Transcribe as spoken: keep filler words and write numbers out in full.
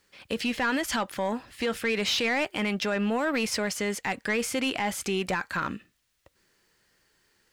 If you found this helpful, feel free to share it and enjoy more resources at grace city s d dot com.